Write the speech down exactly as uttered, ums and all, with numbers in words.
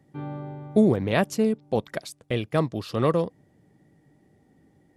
U M H Podcast, el campus sonoro